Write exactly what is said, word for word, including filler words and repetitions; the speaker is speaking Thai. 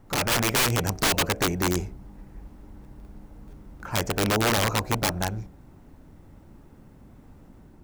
ก่อนหน้านี้ก็ยังเห็นทำตัวปกติดีใครจะไปรู้นะว่าเขาคิดแบบนั้น